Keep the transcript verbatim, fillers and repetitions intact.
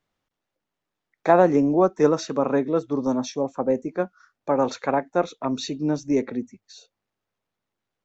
Cada llengua té les seves regles d'ordenació alfabètica per als caràcters amb signes diacrítics.